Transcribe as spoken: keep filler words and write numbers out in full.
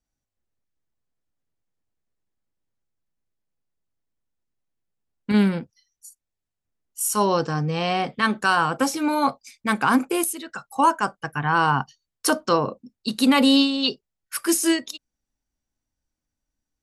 うん。そうだね。なんか、私も、なんか安定するか怖かったから、ちょっと、いきなり、複数